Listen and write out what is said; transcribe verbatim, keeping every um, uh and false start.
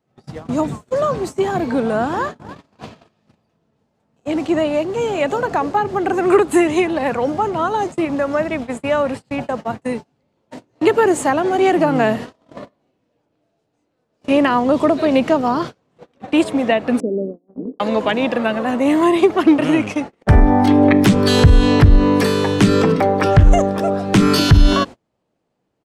எவ்வளவு பிஸியா இருக்குல்ல. எனக்கு இதை எங்க எதோட கம்பேர் பண்றதுன்னு கூட தெரியல. ரொம்ப நாள் ஆச்சு இந்த மாதிரி பிஸியா ஒரு ஸ்ட்ரீட்டை பார்த்து. இங்க பாரு சிலை மாதிரியே இருக்காங்க. ஏய் நான் அவங்க கூட போய் நிக்கவா? டீச் மீ தட்னு சொல்லுவேன். அவங்க பண்ணிட்டு இருந்தாங்கல்ல அதே மாதிரி பண்றதுக்கு.